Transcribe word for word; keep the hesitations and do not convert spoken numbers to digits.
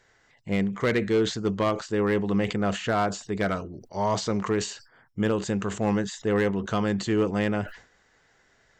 And credit goes to the Bucks. They were able to make enough shots. They got an awesome Chris Middleton performance. They were able to come into Atlanta